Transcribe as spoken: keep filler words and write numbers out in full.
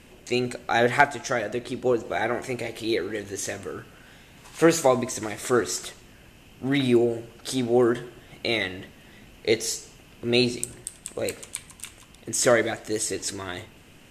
think I would have to try other keyboards, but I don't think I could get rid of this ever. First of all, because it's my first real keyboard, and it's amazing. Like, and sorry about this, it's my